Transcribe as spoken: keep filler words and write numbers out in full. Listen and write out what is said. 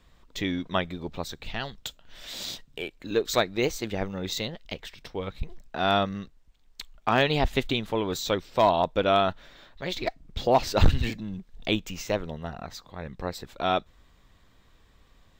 to my Google Plus account. It looks like this, if you haven't already seen it. Extra twerking. Um, I only have fifteen followers so far, but uh, I managed to get plus one hundred eighty-seven on that. That's quite impressive. Uh,